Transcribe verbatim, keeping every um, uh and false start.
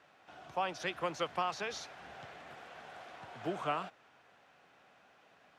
Fine sequence of passes. Bucha.